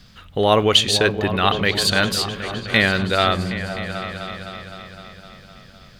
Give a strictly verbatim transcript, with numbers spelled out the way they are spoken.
A lot of what she said did not make sense, and um,